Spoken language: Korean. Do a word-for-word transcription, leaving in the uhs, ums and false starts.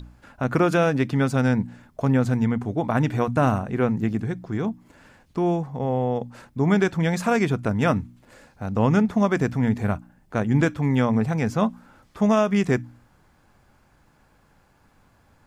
아, 그러자 이제 김 여사는 권 여사님을 보고 많이 배웠다 이런 얘기도 했고요. 또 어, 노무현 대통령이 살아계셨다면 아, 너는 통합의 대통령이 되라. 그러니까 윤 대통령을 향해서 통합이 대